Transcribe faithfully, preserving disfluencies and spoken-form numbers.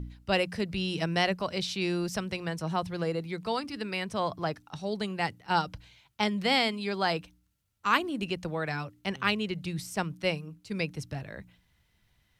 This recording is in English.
but it could be a medical issue, something mental health related. You're going through the mantle, like holding that up. And then you're like, I need to get the word out and I need to do something to make this better.